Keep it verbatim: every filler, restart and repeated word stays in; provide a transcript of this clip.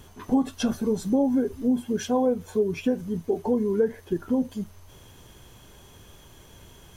"Podczas rozmowy usłyszałem w sąsiednim pokoju lekkie kroki."